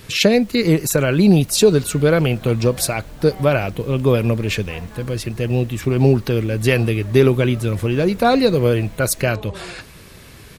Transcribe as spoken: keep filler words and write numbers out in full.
Scenti e sarà l'inizio del superamento del Jobs Act varato dal governo precedente. Poi si è intervenuti sulle multe per le aziende che delocalizzano fuori dall'Italia dopo aver intascato